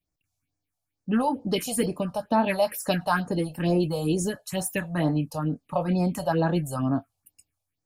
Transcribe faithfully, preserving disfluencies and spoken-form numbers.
Blue decise di contattare l'ex cantante dei Grey Days, Chester Bennington, proveniente dall'Arizona.